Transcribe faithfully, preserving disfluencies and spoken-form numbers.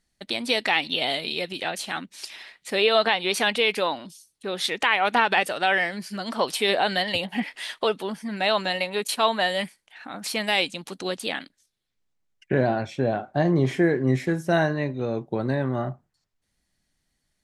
边界感也也比较强，所以我感觉像这种就是大摇大摆走到人门口去按门铃，或者不是没有门铃就敲门，好，现在已经不多见了。是啊，是啊。哎，你是你是在那个国内吗？